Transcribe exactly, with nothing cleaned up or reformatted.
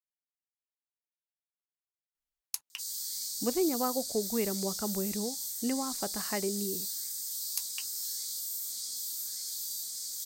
Mũthenya wa gũkũngũĩra mwaka mwerũ nĩ wa bata harĩ niĩ.